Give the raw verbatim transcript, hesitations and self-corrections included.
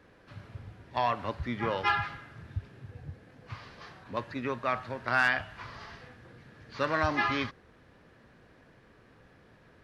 और भक्ति योग, भक्ति योग का अर्थ होता है श्रवणम की